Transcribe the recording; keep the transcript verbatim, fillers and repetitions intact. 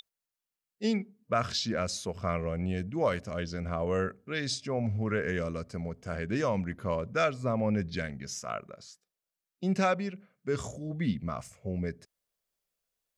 این بخشی از سخنرانی دوایت آیزنهاور، رئیس جمهور ایالات متحده آمریکا در زمان جنگ سرد است. این تعبیر به خوبی مفهوم